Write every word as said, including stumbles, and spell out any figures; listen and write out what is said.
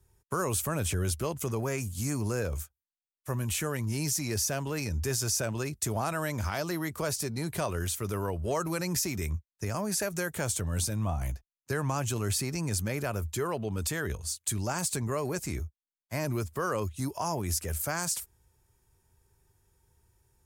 Burrow's furniture is built for the way you live. From ensuring easy assembly and disassembly to honoring highly requested new colors for their award-winning seating, they always have their customers in mind. Their modular seating is made out of durable materials to last and grow with you. And with Burrow, you always get fast,